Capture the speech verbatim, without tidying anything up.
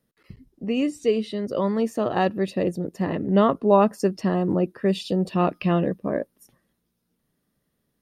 These stations only sell advertisement time, not blocks of time like Christian talk counterparts.